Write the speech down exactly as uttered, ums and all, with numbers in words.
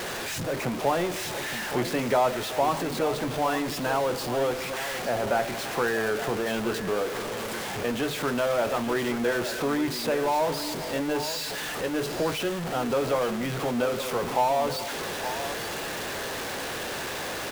complaints. We've seen God's responses to those complaints. Now let's look at Habakkuk's prayer toward the end of this book. And just for note, as I'm reading, there's three selahs in this in this portion. Um, those are musical notes for a pause.